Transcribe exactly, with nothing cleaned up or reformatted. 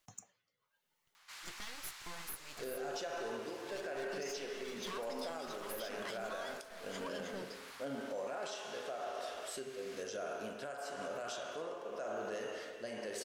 Acea conductă care trece prin portalul de la intrarea în, în oraș, de fapt suntem deja intrați în oraș acolo, portalul de la intersecție